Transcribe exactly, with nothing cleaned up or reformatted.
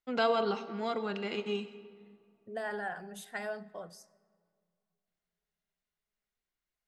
ده ولا حمار ولا ايه؟ لا لا، مش حيوان خالص.